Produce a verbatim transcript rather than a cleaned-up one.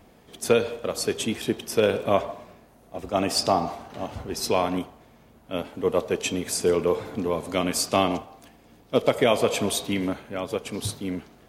chřipce, prasečí chřipce a Afghánistán a vyslání dodatečných sil do, do Afghánistánu. Tak já začnu s tím, já začnu s tím